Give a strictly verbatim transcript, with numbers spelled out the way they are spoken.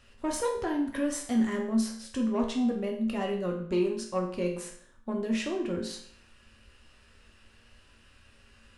For some time, Chris and Amos stood watching the men carrying out bales or kegs on their shoulders.